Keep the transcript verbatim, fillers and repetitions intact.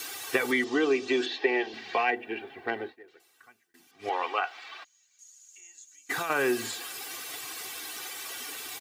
that we really do stand by judicial supremacy as a country, more or less, is because